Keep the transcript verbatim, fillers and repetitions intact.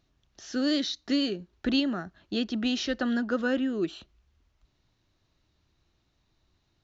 слышь ты прима я тебе еще там наговорюсь